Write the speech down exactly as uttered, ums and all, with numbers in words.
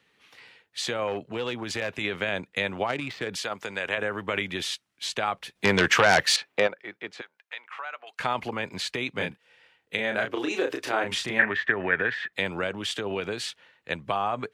So Willie was at the event, and Whitey said something that had everybody just stopped in their tracks. And it, it's an incredible compliment and statement. And I believe at the time Stan was still with us, and Red was still with us, and Bob